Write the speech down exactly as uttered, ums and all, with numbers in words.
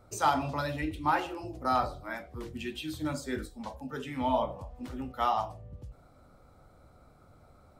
Pensar num planejamento mais de longo prazo, né? Para objetivos financeiros, como a compra de um imóvel, a compra de um carro.